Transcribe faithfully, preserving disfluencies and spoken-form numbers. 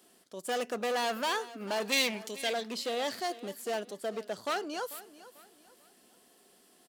את רוצה לקבל אהבה? מדהים. את רוצה להרגיש שייכת? מצוין. את רוצה ביטחון? יופי.